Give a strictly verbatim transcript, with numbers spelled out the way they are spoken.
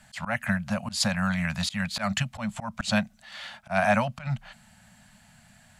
record that was set earlier this year. It's down two point four percent uh, at open.